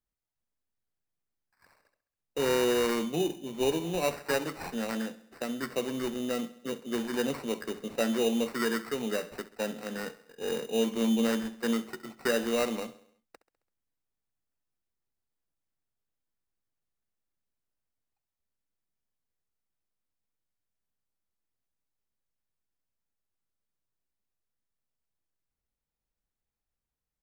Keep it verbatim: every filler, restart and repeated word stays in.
Ee, bu zorunlu askerlik için hani sen bir kadın gözünden gözüyle nasıl bakıyorsun? Sence olması gerekiyor mu gerçekten? Hani e, ordunun buna cidden ihtiyacı var mı?